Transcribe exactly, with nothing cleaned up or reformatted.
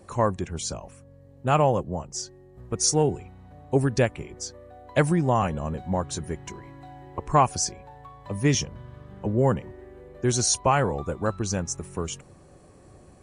carved it herself. Not all at once, but slowly, over decades. Every line on it marks a victory, a prophecy, a vision, a warning. There's a spiral that represents the first